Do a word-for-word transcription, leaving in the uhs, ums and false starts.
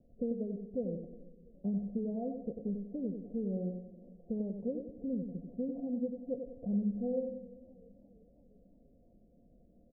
So they stood, and the ice that was full of clear saw a great fleet of three hundred ships coming towards